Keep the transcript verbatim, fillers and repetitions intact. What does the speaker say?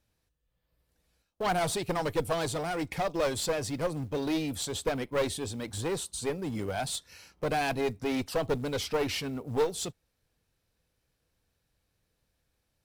White House Economic Advisor Larry Kudlow says he doesn't believe systemic racism exists in the U S, but added the Trump administration will support